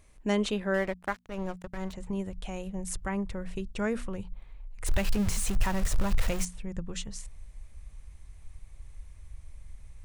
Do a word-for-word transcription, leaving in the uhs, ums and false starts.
Then she heard a crackling of the branches near the cave and sprang to her feet joyfully, expecting to see Kadok's black face through the bushes.